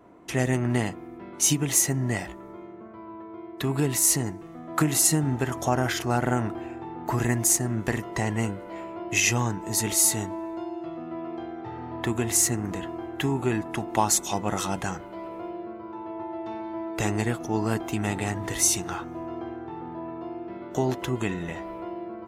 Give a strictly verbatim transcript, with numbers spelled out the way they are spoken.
Ishlaringni sevilsinlar. Tugilsin, gulsin bir qarashlaring, ko'rinsin bir taning, jon uzilsin. Tugilsindir, tugil to'pas qabirg'adan. Tangri qo'li timagandir senga. Qo'l tugilli,